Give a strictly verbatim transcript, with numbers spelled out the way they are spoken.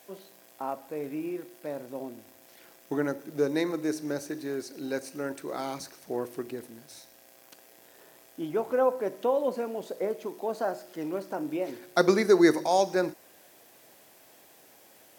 a pedir perdón. We're gonna. The name of this message is "Let's Learn to Ask for Forgiveness." Y yo creo que todos hemos hecho cosas que no están bien. I believe that we have all done